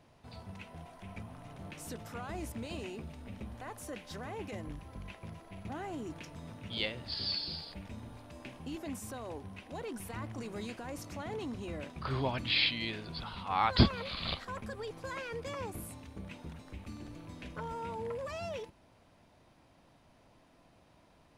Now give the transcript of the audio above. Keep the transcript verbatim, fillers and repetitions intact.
Surprise me? That's a dragon. Right. Yes. Even so, what exactly were you guys planning here? Guan Xi is hot. Mom, how could we plan this? Oh, wait!